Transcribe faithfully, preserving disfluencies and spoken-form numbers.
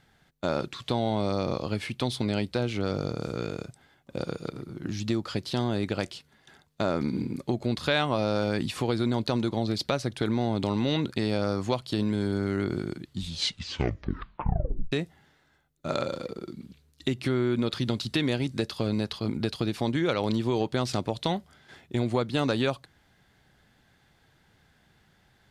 euh, tout en euh, réfutant son héritage euh, euh, judéo-chrétien et grec. Euh, au contraire, euh, il faut raisonner en termes de grands espaces actuellement dans le monde et euh, voir qu'il y a une... Euh, euh, et que notre identité mérite d'être, d'être, d'être défendue. Alors au niveau européen, c'est important. Et on voit bien d'ailleurs